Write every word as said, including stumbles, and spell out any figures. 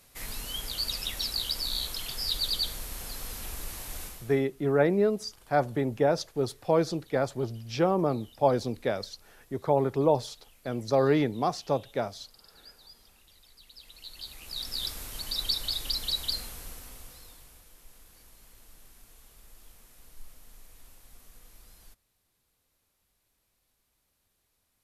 The Iranians have been gassed with poisoned gas, with German poisoned gas. You call it Lost and Zareen, mustard gas.